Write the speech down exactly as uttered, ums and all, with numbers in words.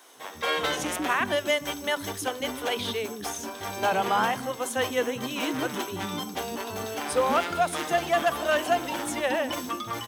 Sie ist Paare, wenn nicht milchigs und nicht fleischigs. Nach einem Eichel, was er jeder Jid hat lieb. So und was ist er jeder Freu sein Witzje.